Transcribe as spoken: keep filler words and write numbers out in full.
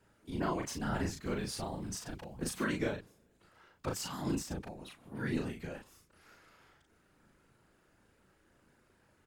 You know, it's not as good as Solomon's Temple. It's pretty good, but Solomon's Temple was really good.